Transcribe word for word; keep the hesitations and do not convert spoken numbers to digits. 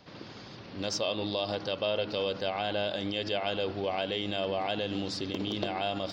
نسأل الله تبارك وتعالى أن يجعله علينا وعلى المسلمين عام